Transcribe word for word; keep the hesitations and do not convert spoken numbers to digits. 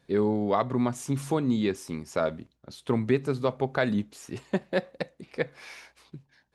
eu abro uma sinfonia, assim, sabe? As trombetas do apocalipse.